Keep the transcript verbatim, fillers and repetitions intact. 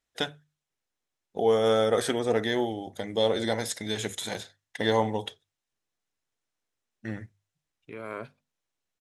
ورئيس الوزراء جه وكان بقى رئيس جامعة اسكندرية، شفته ساعتها كان جاي هو ومراته. مم. يا